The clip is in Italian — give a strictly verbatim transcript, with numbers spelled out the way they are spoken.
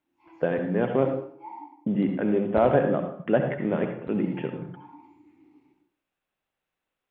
Tanner di annientare la Black Knight Legion.